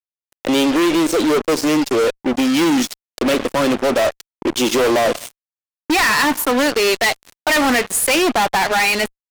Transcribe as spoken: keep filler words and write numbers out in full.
And the ingredients that you are putting into it will be used to make the final product, which is your life. Yeah, absolutely. But what I wanted to say about that, Ryan, is